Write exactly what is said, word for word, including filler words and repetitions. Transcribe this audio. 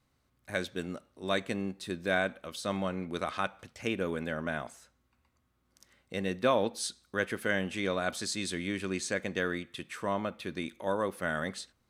has been likened to that of someone with a hot potato in their mouth. In adults, retropharyngeal abscesses are usually secondary to trauma to the oropharynx,